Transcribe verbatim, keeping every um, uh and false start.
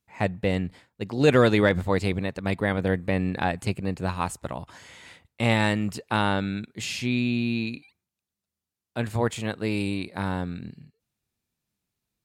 had been, like literally right before taping it, that my grandmother had been uh, taken into the hospital. And um, she, unfortunately, um,